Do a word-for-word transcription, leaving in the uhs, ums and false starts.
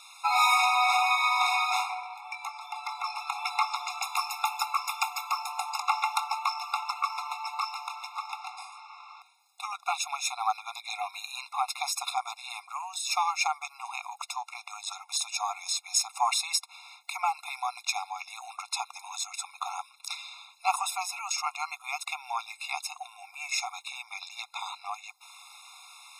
بر شما شنوندگان گرامی، این پادکست خبری امروز چهارشنبه نه اکتبر دو هزار و بیست و چهار اس‌بی‌اس فارسی است که من پیمان جمالی اون رو تقدیم حضورتون میکنم. نخست وزیر استرالیا میگوید که مالکیت عمومی شبکه ملی پهنای